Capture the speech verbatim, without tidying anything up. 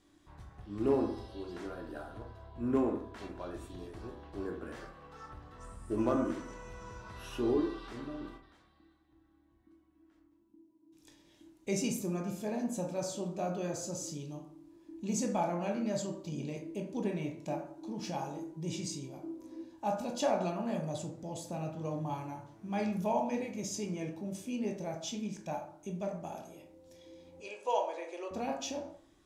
non un israeliano, non un palestinese, un ebreo, un bambino, solo un bambino. Esiste una differenza tra soldato e assassino. Li separa una linea sottile, eppure netta, cruciale, decisiva. A tracciarla non è una supposta natura umana, ma il vomere che segna il confine tra civiltà e barbarie. Il vomere che lo traccia